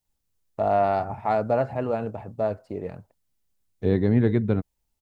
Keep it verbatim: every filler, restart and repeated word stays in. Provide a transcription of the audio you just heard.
فبلد حلوة يعني، بحبها كتير يعني. هي جميله جدا.